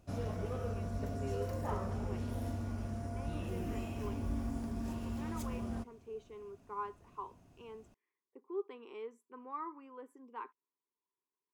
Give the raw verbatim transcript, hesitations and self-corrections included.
With God's help. And the cool thing is, the more we listen to that